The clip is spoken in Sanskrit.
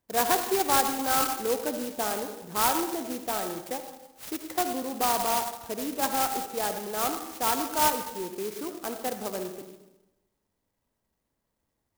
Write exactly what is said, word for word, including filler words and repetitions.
रहस्यवादीनां लोकगीतानि धार्मिकगीतानि च सिक्ख गुरुबाबा फरीदः इत्यादीनां चालुका इत्येतेषु अन्तर्भवन्ति।